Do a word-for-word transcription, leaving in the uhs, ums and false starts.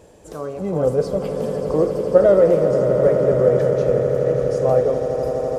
You know this one. Bernard O'Higgins is the great liberator tune. Sligo.